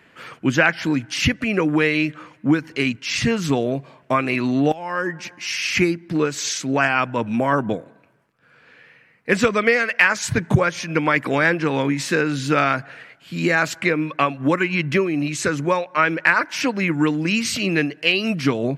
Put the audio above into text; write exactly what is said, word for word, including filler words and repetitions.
was actually chipping away with a chisel on a large, shapeless slab of marble. And so the man asked the question to Michelangelo. He says, uh, he asked him, um, what are you doing? He says, well, I'm actually releasing an angel